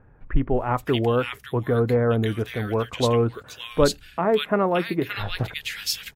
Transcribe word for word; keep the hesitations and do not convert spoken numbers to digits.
people after people work after will work go there and they're just in work clothes. But I kind of like to get dressed up.